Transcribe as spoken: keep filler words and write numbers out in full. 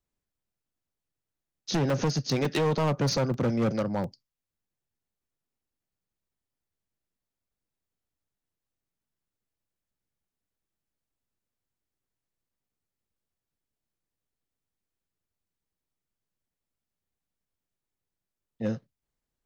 Sim, na festa de sim. Eu estava a pensar no Premiere normal. Yeah.